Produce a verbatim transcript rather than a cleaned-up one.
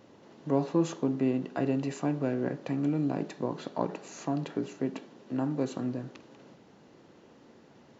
Brothels could be identified by a rectangular light box out front with red numbers on them.